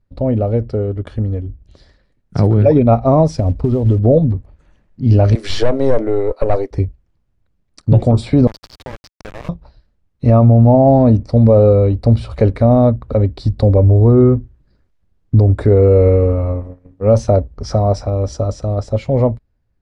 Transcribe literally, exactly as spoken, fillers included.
temps, il arrête euh, le criminel. Ah Sauf que ouais. là, il y en a un, c'est un poseur de bombes. Il n'arrive jamais à le, à l'arrêter. Donc on le suit dans et à un moment, il tombe, euh, il tombe sur quelqu'un avec qui il tombe amoureux. Donc euh, là, ça, ça, ça, ça, ça, ça change un peu.